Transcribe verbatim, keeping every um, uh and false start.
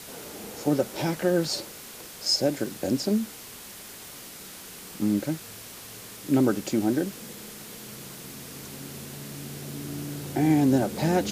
For the Packers, Cedric Benson. Okay. Number to two hundred. And then a patch